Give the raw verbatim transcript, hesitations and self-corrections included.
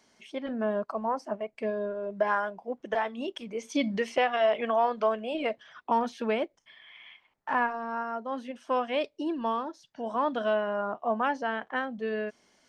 Le film euh, commence avec euh, ben, un groupe d'amis qui décident de faire euh, une randonnée euh, en Suède, à- dans une forêt immense pour rendre euh, hommage à un de,